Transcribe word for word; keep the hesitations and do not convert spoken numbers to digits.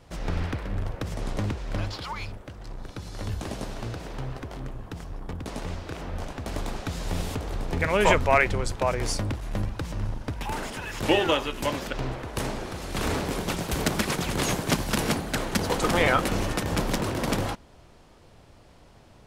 That's three. You can lose oh. your body to his bodies. Bull does it, one step. That's what took me out.